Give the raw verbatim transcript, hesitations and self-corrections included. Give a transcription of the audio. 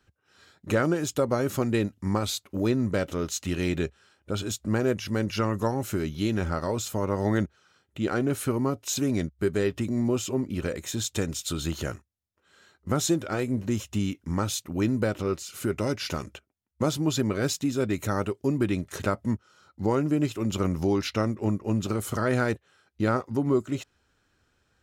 Gerne ist dabei von den Must-Win-Battles die Rede. Das ist Management-Jargon für jene Herausforderungen, die eine Firma zwingend bewältigen muss, um ihre Existenz zu sichern. Was sind eigentlich die Must-Win-Battles für Deutschland? Was muss im Rest dieser Dekade unbedingt klappen? Wollen wir nicht unseren Wohlstand und unsere Freiheit, ja womöglich